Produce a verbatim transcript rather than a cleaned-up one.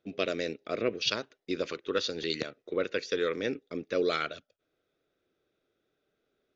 Un parament arrebossat i de factura senzilla, cobert exteriorment amb teula àrab.